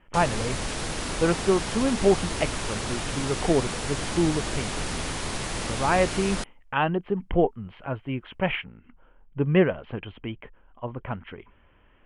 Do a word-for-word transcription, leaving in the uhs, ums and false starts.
Finally, there are still two important excellences to be recorded of the school of painting: variety and its importance as the expression, the mirror, so to speak, of the country.